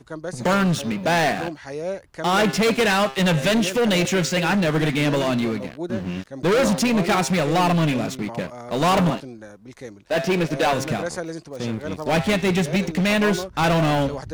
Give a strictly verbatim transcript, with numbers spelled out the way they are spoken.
burns me bad. I take it out in a vengeful nature of saying I'm never going to gamble on you again. Mm-hmm. There was a team that cost me a lot of money last weekend. A lot of money. That team is the Dallas Cowboys. Why can't they just beat the Commanders? I don't know.